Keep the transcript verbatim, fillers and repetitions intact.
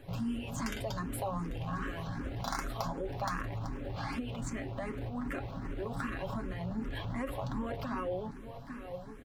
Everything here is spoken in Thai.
ที่ฉันจะรับซองนี้นะคะขอโอกาสให้ดิฉันได้พูดกับลูกค้าคนนั้นได้ขอโทษเขา